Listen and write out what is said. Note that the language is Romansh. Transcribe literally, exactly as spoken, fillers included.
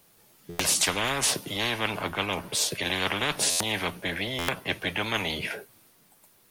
Ils chavals jevan a galops e lür lez gneva plü viva e plü damaniv.